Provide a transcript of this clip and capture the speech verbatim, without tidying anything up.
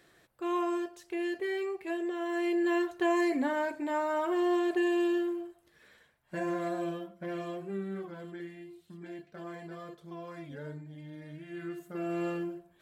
Gott, gedenke mein nach deiner Gnade. Herr, erhöre mich mit deiner treuen Hilfe.